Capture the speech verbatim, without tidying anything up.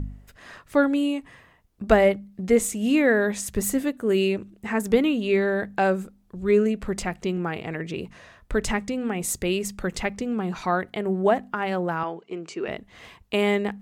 for me. But this year specifically has been a year of really protecting my energy, protecting my space, protecting my heart and what I allow into it. And